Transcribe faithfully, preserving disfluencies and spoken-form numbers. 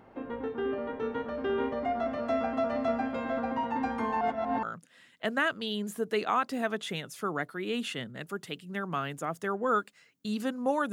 And that means that they ought to have a chance for recreation and for taking their minds off their work even more than